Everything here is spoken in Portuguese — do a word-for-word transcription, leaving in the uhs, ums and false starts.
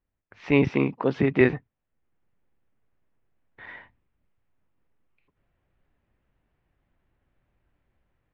Sim, sim, com certeza.